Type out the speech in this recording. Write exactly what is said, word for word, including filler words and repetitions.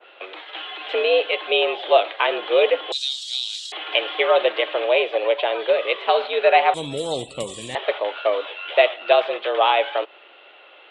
To me, it means, look, I'm good, and here are the different ways in which I'm good. It tells you that I have a moral code, an ethical code that doesn't derive from